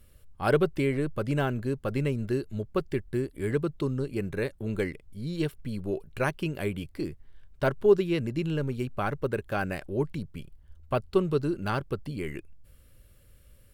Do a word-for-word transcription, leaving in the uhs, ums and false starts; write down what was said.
அறுபத்தேழு பதினான்கு பதினைந்து முப்பத்தெட்டு எழுபத்தொன்னு என்ற உங்கள் இஎஃப்பிஓ ட்ராக்கிங் ஐடிக்கு தற்போதைய நிதி நிலைமையை பார்ப்பதற்கான ஓடிபி பத்தொன்பது நாற்பத்தேழு.